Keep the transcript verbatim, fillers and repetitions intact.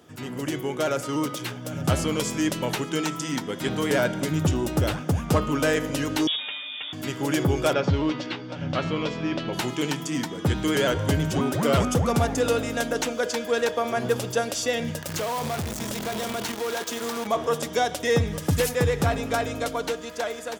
Nikulimbongala suchi, I saw no sleep, my foot on the deep, I get to yard when you choke. What to life new book? Nikulimbongala suchi, I saw no sleep, my foot on the deep, I get to yard when you choke. Uchuka matelo linanda chunga chingwele pa Mandefu Junction. Chawa mapisi zikanya majivola chirulu maproti garden. Tendere kalingalinga kwa jodi chaisa.